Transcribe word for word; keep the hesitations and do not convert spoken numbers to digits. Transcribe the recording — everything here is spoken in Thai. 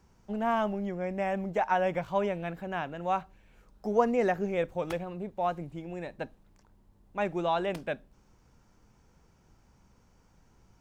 หน้ามึงอยู่ไงแนนมึงจะอะไรกับเขาอย่างนั้นขนาดนั้นวะกูว่านี่แหละคือเหตุผลเลยทำไมพี่ปอถึงทิ้งมึงเนี่ยแต่ไม่กูล้อเล่นแต่